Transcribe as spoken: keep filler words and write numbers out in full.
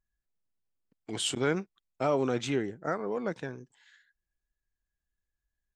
والسودان. اه ونيجيريا، آه انا بقول لك يعني.